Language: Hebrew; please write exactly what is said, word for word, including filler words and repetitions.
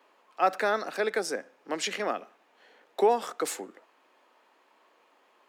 עד כאן החלק הזה. ממשיכים הלאה. כוח כפול.